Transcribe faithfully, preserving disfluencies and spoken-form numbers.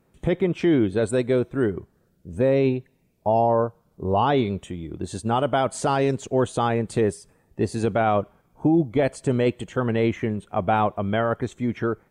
pick and choose as they go through. They are lying to you. This is not about science or scientists. This is about who gets to make determinations about America's future